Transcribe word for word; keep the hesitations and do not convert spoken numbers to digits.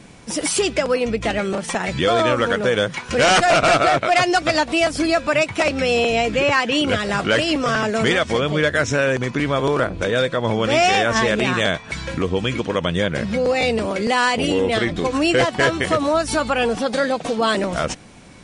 Sí, te voy a invitar a almorzar. Lleva dinero en la cartera. Pero estoy, estoy esperando que la tía suya aparezca y me dé harina, la, la prima. Los mira, podemos ir a casa de mi prima Dora, de allá de Camas Bonita, que ella hace harina los domingos por la mañana. Bueno, la harina, comida tan famosa para nosotros los cubanos. Así.